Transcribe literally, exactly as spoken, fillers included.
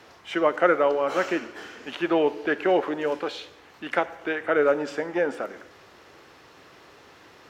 主は彼らをあざけり、憤って恐怖に落とし、怒って彼らに宣言される。